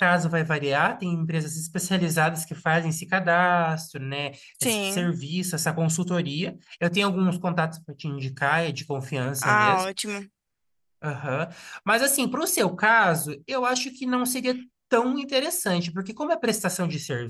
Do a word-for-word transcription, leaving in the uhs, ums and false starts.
caso vai variar, tem empresas especializadas que fazem esse cadastro, né? Esse Sim. serviço, essa consultoria. Eu tenho alguns contatos para te indicar, é de confiança Ah, mesmo. ótimo. Aham. Mas assim, para o seu caso, eu acho que não seria tão interessante, porque como é prestação de